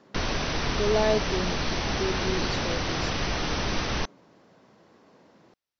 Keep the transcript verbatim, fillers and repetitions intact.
Gulai daun ubi is very tasty.